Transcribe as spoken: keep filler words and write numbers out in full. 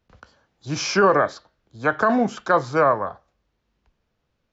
еще раз я кому сказала